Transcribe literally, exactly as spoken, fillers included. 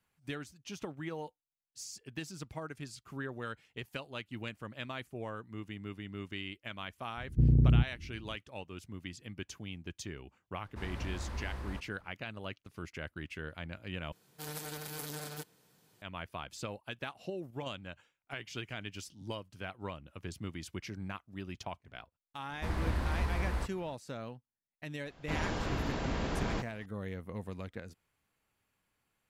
there's just a real, this is a part of his career where it felt like you went from M I four, movie, movie, movie, M I five, but I actually liked all those movies in between the two. Rock of Ages, Jack Reacher. I kind of liked the first Jack Reacher. I know, you know, M I five. So uh, that whole run, I actually kind of just loved that run of his movies, which are not really talked about. I would, I, I got two also, and they're they actually fit into the category of overlooked as